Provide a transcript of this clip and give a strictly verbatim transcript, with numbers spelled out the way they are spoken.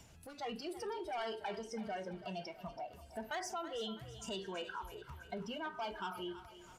which I do still enjoy, I just enjoy them in a different way. The first one being takeaway coffee. I do not buy coffee